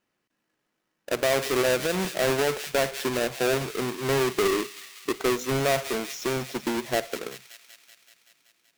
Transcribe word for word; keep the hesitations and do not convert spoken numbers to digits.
About eleven, I walked back to my home in Mayday because nothing seemed to be happening.